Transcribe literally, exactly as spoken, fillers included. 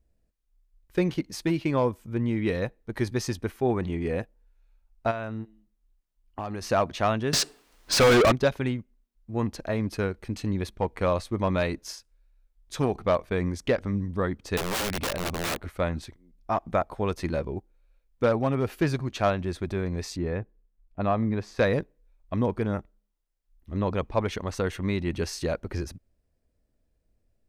Think, speaking of the new year, because this is before the new year, um, I'm going to set up challenges. So I'm definitely want to aim to continue this podcast with my mates, talk about things, get them roped in, really get another microphone to up that quality level. But one of the physical challenges we're doing this year, and I'm going to say it, I'm not going to, I'm not going to publish it on my social media just yet because it's